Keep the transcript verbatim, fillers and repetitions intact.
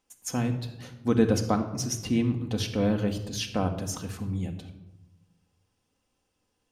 Zeit wurde das Bankensystem und das Steuerrecht des Staates reformiert.